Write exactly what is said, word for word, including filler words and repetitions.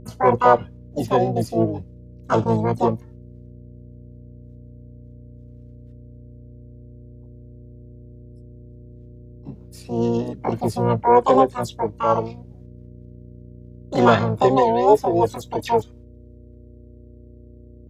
despertar y ser invisible al mismo tiempo. Sí, porque si me puedo teletransportar y la gente me ve, sería sospechoso.